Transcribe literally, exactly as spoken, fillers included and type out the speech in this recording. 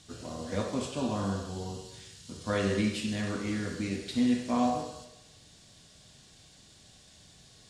Lord, help us to learn, Lord. We pray that each and every ear will be attentive, Father.